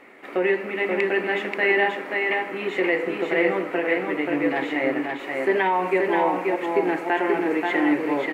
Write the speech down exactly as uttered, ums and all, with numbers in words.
Вториот милениум пред нашата ера и железното време од првиот милениум наша ера. Се наоѓа во општина Старонагоричен во